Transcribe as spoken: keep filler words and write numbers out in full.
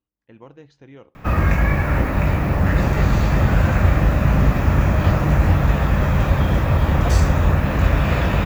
El borde exterior.